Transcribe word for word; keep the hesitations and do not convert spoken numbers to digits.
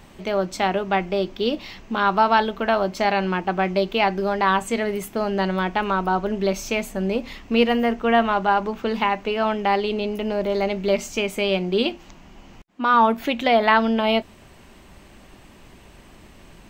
అయితే వచ్చారు బర్త్డేకి. మా అవ్వ వాళ్ళు కూడా వచ్చారనమాట బర్త్డేకి. అదిగోండి ఆశీర్వదిస్తూ ఉందన్నమాట, మా బాబుని బ్లెస్ చేస్తుంది. మీరందరూ కూడా మా బాబు ఫుల్ హ్యాపీగా ఉండాలి, నిండు నూరేళ్ళని బ్లెస్ చేసేయండి. మా అవుట్ఫిట్లో ఎలా ఉన్నాయో